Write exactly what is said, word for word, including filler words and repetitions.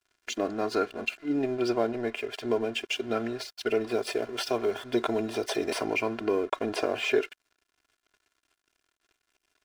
na, na zewnątrz. Innym wyzwaniem, jakie w tym momencie przed nami jest realizacja ustawy dekomunizacyjnej samorządu do końca sierpnia.